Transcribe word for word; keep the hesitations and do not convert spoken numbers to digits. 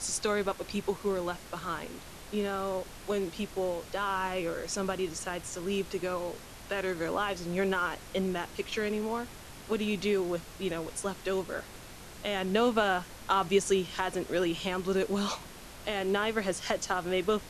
It's a story about the people who are left behind. You know, when people die or somebody decides to leave to go better their lives and you're not in that picture anymore, what do you do with, you know, what's left over? And Nova obviously hasn't really handled it well, and neither has Hetov, and they both